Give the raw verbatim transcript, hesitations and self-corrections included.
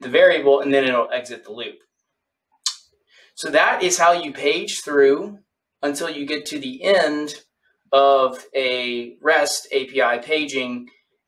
the variable, and then it'll exit the loop. So that is how you page through until you get to the end of a REST A P I paging,